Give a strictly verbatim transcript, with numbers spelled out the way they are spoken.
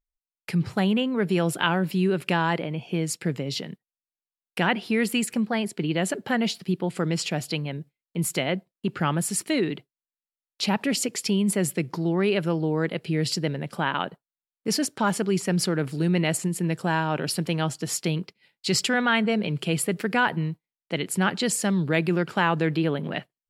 Complaining reveals our view of God and His provision. God hears these complaints, but He doesn't punish the people for mistrusting Him. Instead, He promises food. Chapter sixteen says the glory of the Lord appears to them in the cloud. This was possibly some sort of luminescence in the cloud or something else distinct, just to remind them, in case they'd forgotten, that it's not just some regular cloud they're dealing with.